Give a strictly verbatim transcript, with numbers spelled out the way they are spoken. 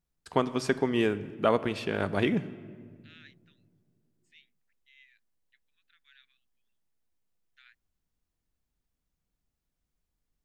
Quando você comia, dava pra encher a barriga? Ah, então, sim, porque eu, como eu trabalhava no